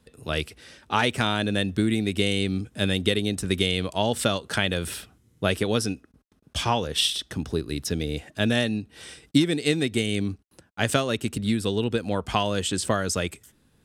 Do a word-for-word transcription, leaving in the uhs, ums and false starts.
like icon and then booting the game and then getting into the game all felt kind of like it wasn't polished completely to me. And then even in the game, I felt like it could use a little bit more polish as far as like